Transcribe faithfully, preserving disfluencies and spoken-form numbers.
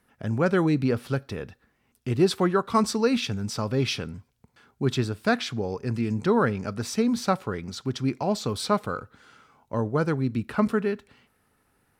And whether we be afflicted, it is for your consolation and salvation, which is effectual in the enduring of the same sufferings which we also suffer, or whether we be comforted,